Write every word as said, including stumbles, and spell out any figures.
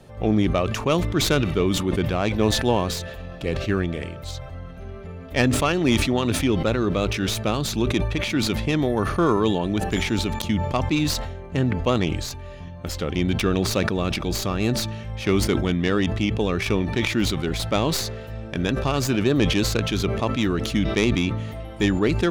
Only about twelve percent of those with a diagnosed loss get hearing aids. And finally, if you want to feel better about your spouse, look at pictures of him or her along with pictures of cute puppies and bunnies. A study in the journal Psychological Science shows that when married people are shown pictures of their spouse and then positive images such as a puppy or a cute baby, they rate their